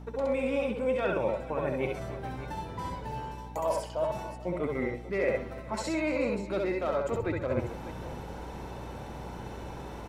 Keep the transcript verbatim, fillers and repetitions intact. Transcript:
この右に行く道あると思う。この辺に。あ、オッケーオッケー。で、走りが出たらちょっと行ったら右。